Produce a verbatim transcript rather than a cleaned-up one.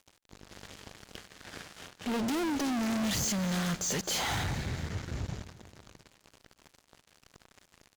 Легенда номер семнадцать.